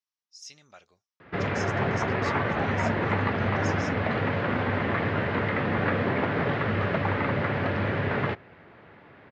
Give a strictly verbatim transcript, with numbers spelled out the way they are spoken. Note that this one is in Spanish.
Sin embargo, ya existen descripciones de escenas de grandes escenarios.